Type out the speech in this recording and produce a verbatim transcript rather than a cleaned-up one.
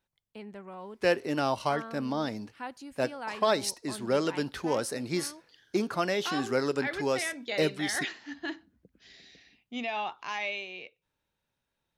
in the road, that in our heart um, and mind, how do you that feel Christ is relevant to us, and His incarnation um, is relevant to us every single. You know, I